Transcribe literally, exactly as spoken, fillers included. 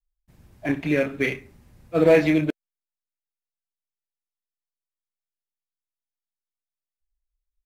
and clear way. Otherwise, you will be